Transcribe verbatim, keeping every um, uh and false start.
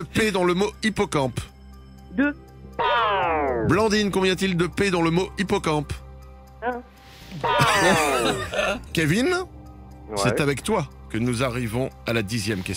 P dans le mot hippocampe? deux. Blandine, combien y a-t-il de P dans le mot hippocampe? un. Kevin, ouais. C'est avec toi que nous arrivons à la dixième question.